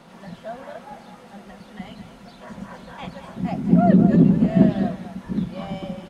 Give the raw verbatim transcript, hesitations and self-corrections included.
Good girl. Yay.